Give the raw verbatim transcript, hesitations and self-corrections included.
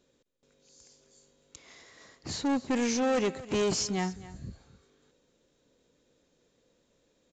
супер жорик песня